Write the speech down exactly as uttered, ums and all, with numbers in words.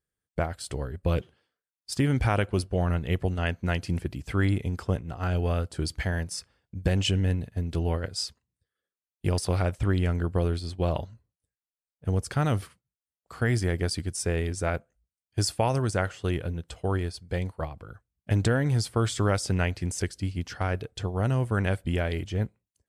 backstory, but Stephen Paddock was born on April ninth, nineteen fifty-three in Clinton, Iowa, to his parents, Benjamin and Dolores. He also had three younger brothers as well. And what's kind of crazy, I guess you could say, is that his father was actually a notorious bank robber. And during his first arrest in nineteen sixty, he tried to run over an F B I agent,